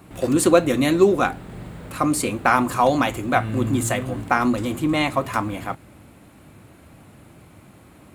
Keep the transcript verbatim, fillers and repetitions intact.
ผมรู้สึกว่าเดี๋ยวนี้ลูกอ่ะทำเสียงตามเขาหมายถึงแบบหงุดหงิดใส่ผมตามเหมือนอย่างที่แม่เขาทำไงครับ